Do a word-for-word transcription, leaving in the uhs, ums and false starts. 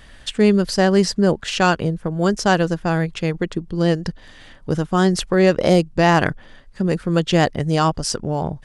A stream of Sally's milk shot in from one side of the firing chamber to blend with a fine spray of egg batter coming from a jet in the opposite wall.